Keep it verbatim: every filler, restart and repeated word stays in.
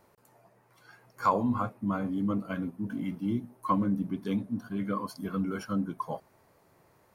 Kaum hat mal jemand eine gute Idee, kommen die Bedenkenträger aus ihren Löchern gekrochen.